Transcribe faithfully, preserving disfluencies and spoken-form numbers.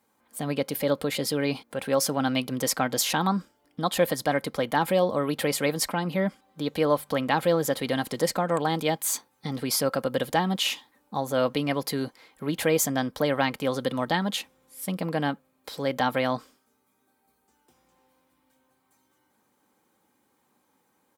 Then we get to Fatal Push Ezuri, but we also want to make them discard this Shaman. Not sure if it's better to play Davriel or Retrace Ravenscrime here. The appeal of playing Davriel is that we don't have to discard our land yet, and we soak up a bit of damage, although being able to retrace and then play a Rag deals a bit more damage. I think I'm gonna play Davriel.